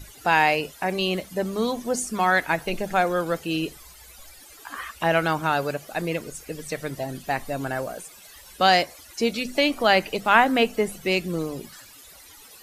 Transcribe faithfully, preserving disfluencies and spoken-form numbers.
by, I mean, the move was smart. I think if I were a rookie, I don't know how I would have, I mean, it was, it was different then, back then when I was. But did you think, like, if I make this big move